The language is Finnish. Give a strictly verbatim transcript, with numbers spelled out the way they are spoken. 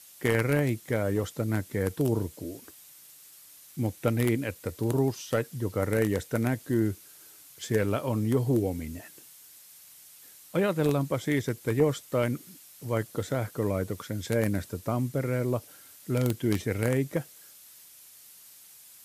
Kee reikää, josta näkee Turkuun. Mutta niin, että Turussa, joka reiästä näkyy, siellä on jo huominen. Ajatellaanpa siis, että jostain, vaikka sähkölaitoksen seinästä Tampereella, löytyisi reikä,